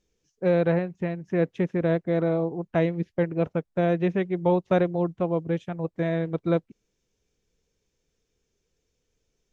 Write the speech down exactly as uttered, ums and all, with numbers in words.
रहन सहन से अच्छे से रहकर अ, वो टाइम स्पेंड कर सकता है। जैसे कि बहुत सारे मोड्स ऑफ ऑपरेशन होते हैं, मतलब